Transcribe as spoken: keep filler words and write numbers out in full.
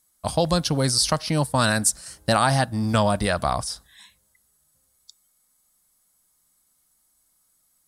a whole bunch of ways of structuring your finance that I had no idea about.